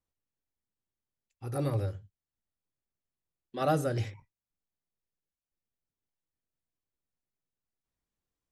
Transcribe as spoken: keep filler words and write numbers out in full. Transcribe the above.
Adanalı. Maraz Ali.